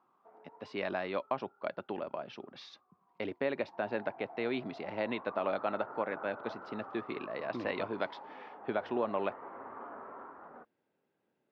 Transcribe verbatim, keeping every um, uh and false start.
että siellä ei ole asukkaita tulevaisuudessa. Eli pelkästään sen takia, että ei ole ihmisiä. Eihän niitä taloja kannata korjata, jotka sitten sinne tyhjille jää. Se ei ole hyväksi, hyväksi luonnolle.